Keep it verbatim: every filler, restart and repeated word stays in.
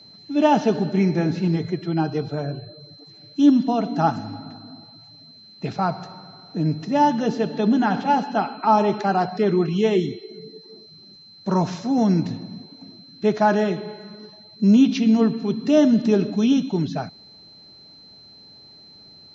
vrea să cuprindă în sine câte un adevăr important. De fapt, întreagă săptămâna aceasta are caracterul ei profund, pe care nici nu-l putem tâlcui cum s-a